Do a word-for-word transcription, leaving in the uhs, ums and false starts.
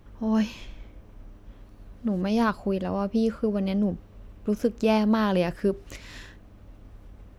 โอ้ยหนูไม่อยากคุยแล้วว่าพี่คือวันนี้หนูรู้สึกแย่มากเลยอะคือ